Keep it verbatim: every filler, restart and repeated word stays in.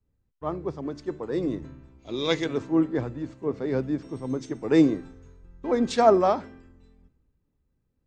कुरान को समझ के पढ़ेंगे, अल्लाह के रसूल की हदीस को, सही हदीस को समझ के पढ़ेंगे, तो इंशाअल्लाह